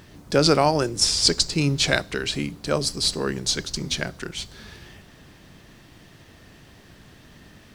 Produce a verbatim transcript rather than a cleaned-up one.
Does it all in sixteen chapters. He tells the story in sixteen chapters.